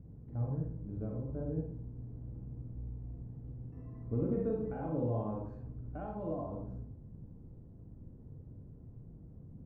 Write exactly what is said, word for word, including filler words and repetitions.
Counter? Is that what that is? But look at those Avalogs. Avalogs.